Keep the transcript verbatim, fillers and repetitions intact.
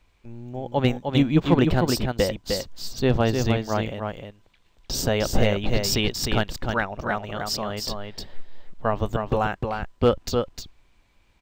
more. I mean, I mean, you, you probably you, you can, probably see, can bits. see bits. So if I so zoom if I right, zoom in, right in, to say up say here, you here, can see it's kind of brown around, around the outside, around the outside rather than rather black. black. But but